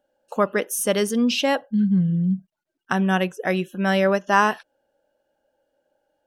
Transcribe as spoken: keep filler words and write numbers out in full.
corporate citizenship. Mm-hmm. I'm not ex- – are you familiar with that?